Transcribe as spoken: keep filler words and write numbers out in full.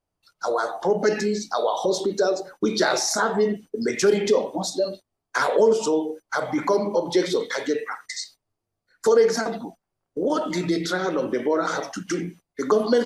Our properties, our hospitals, which are serving the majority of Muslims, are also have become objects of target practice. For example, what did the trial of Deborah have to do? The government